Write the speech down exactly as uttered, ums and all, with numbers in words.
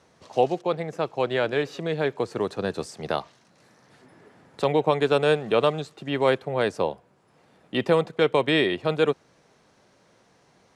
거부권 행사 건의안을 심의할 것으로 전해졌습니다. 정부 관계자는 연합뉴스티비와의 통화에서 이태원 특별법이 현재로